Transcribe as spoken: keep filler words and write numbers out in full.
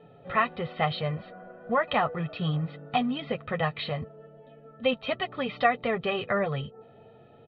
practice sessions, workout routines, and music production. They typically start their day early,